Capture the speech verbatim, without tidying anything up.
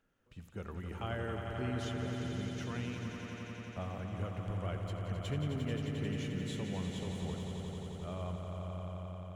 If you've got to rehire police, you have to retrain, uh, you have to provide continuing education, and so on and so forth. Um,